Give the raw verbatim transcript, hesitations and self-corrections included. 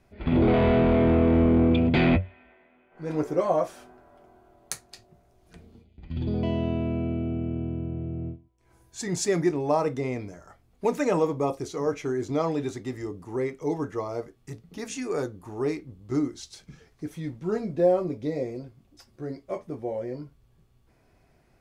And then with it off, so you can see I'm getting a lot of gain there. One thing I love about this Archer is not only does it give you a great overdrive, it gives you a great boost. If you bring down the gain, bring up the volume,